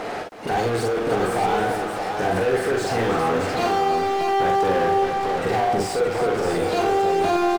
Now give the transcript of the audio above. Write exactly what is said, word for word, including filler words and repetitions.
Now here's lick number five. That very first hammer on it, right there, it happens so quickly.